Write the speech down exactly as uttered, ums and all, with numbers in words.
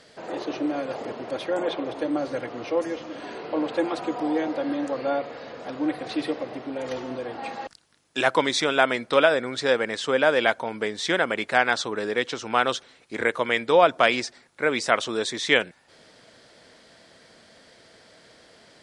Esa es una de las preocupaciones, o los temas de reclusorios, o los temas que pudieran también guardar algún ejercicio particular de algún derecho. La comisión lamentó la denuncia de Venezuela de la Convención Americana sobre Derechos Humanos y recomendó al país revisar su decisión.